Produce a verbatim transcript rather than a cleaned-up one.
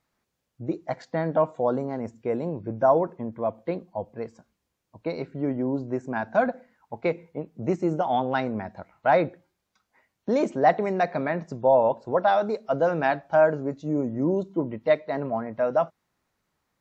the extent of falling and scaling without interrupting operation. Okay, if you use this method, okay, in, this is the online method, right? Please let me in the comments box what are the other methods which you use to detect and monitor the